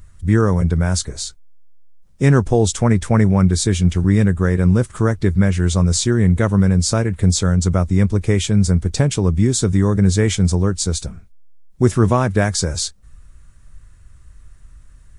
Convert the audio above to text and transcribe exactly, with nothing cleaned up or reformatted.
Bureau in Damascus. Interpol's twenty twenty-one decision to reintegrate and lift corrective measures on the Syrian government incited concerns about the implications and potential abuse of the organization's alert system. With revived access,